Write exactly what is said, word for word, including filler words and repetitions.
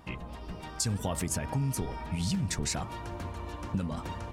将花费在工作与应酬上，那么